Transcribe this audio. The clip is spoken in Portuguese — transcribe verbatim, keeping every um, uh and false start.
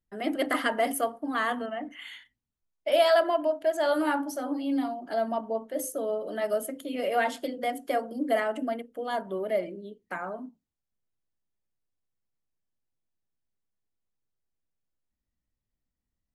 Também porque tava aberto só pra um lado, né? E ela é uma boa pessoa, ela não é uma pessoa ruim, não. Ela é uma boa pessoa. O negócio é que eu acho que ele deve ter algum grau de manipulador ali e tal.